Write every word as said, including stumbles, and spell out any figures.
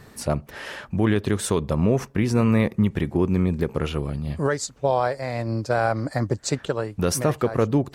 Более трехсот домов признаны непригодными для проживания. Доставка продуктов